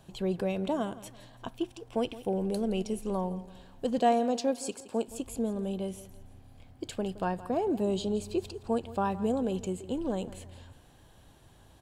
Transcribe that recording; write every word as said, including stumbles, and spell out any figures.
three gram darts are fifty point four millimeters long, with a diameter of six point six millimeters. The twenty-five gram version is fifty point five millimeters in length,